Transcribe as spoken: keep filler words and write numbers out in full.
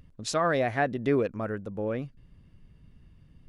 "I'm sorry I had to do it," muttered the boy.